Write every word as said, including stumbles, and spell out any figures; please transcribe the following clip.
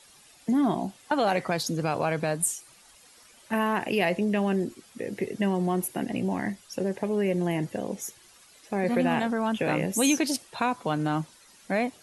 No. I have a lot of questions about waterbeds. Uh, yeah, I think no one, no one wants them anymore. So they're probably in landfills. Sorry Does for that. Never want Joyous. Them? Well, you could just pop one though, right?